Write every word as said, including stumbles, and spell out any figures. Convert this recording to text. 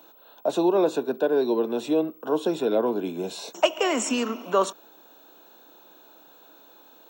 asegura la secretaria de Gobernación, Rosa Isela Rodríguez. Hay que decir dos